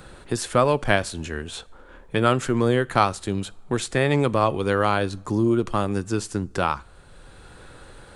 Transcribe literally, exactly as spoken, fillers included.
His fellow passengers, in unfamiliar costumes, were standing about with their eyes glued upon the distant dock.